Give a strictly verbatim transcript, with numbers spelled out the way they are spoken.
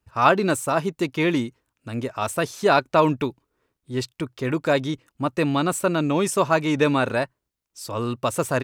ಹಾಡಿನ ಸಾಹಿತ್ಯ ಕೇಳಿ ನಂಗೆ ಅಸಹ್ಯ ಆಗ್ತಾ ಉಂಟು. ಎಷ್ಟು ಕೆಡುಕಾಗಿ ಮತ್ತೆ ಮನಸ್ಸನ್ನ ನೋಯಿಸೋ ಹಾಗೆ ಇದೆ ಮಾರ್ರೆ, ಸ್ವಲ್ಪಸ ಸರಿ.